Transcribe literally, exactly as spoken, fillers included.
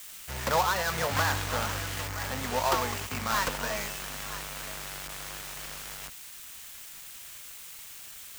Though I am your master, and you will always be my slave.